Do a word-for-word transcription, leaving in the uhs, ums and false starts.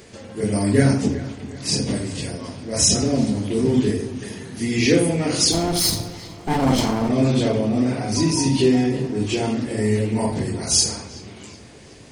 ولایت سپری کردن و سلام و درود ویژه و مخصوص به نوجوانان جوانان عزیزی که به جمع ما پیوستند.